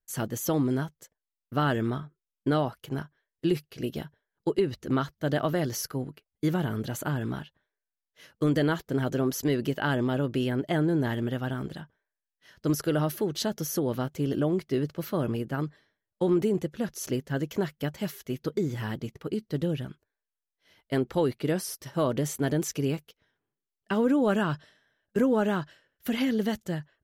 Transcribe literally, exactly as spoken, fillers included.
hade somnat, varma, nakna, lyckliga och utmattade av älskog i varandras armar. Under natten hade de smugit armar och ben ännu närmare varandra. De skulle ha fortsatt att sova till långt ut på förmiddagen om det inte plötsligt hade knackat häftigt och ihärdigt på ytterdörren. En pojkröst hördes när den skrek: Aurora, Rora, för helvete,